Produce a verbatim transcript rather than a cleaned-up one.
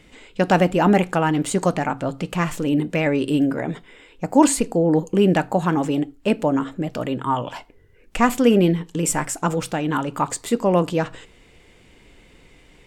jota veti amerikkalainen psykoterapeutti Kathleen Berry Ingram, ja kurssi kuului Linda Kohanovin Epona-metodin alle. Kathleenin lisäksi avustajina oli kaksi psykologia,